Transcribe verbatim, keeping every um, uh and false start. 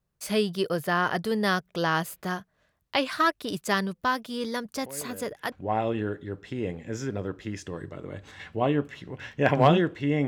ꯏꯁꯩꯒꯤ ꯑꯣꯖꯥ ꯑꯗꯨꯅ ꯀ꯭ꯂꯥꯁꯇ ꯑꯩꯍꯥꯛꯀꯤ ꯏꯆꯥꯅꯨꯄꯥꯒꯤ ꯂꯝꯆꯠ ꯁꯥꯖꯠ ꯑꯗꯨ